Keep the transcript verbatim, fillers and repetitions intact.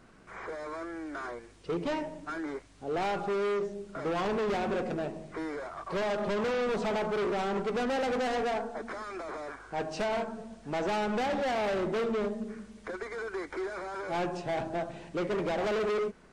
Seven nine. ठीक है, हाँ जी, अल्लाह हाफिज। दुआओं में याद रखना है। थोनों साड़ा प्रोग्राम कितना में लगता है? अच्छा आंदा सर। अच्छा, मजा आंदा है या इधर में? कभी कभी देखी ना सर। अच्छा, लेकिन घर वाले देख